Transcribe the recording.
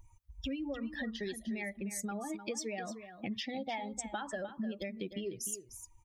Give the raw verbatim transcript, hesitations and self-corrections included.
Three warm countries, American Samoa, Israel, and Trinidad and Tobago, made their debuts.